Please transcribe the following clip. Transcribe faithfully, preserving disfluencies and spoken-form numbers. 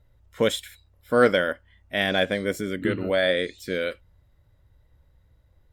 pushed further. And I think this is a good mm-hmm. way to